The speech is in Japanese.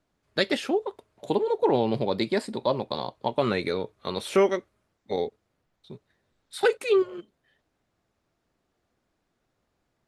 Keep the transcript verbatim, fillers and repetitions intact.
だいたい小学、子供の頃の方ができやすいとかあるのかなわかんないけど、あの、小学校、そう最近、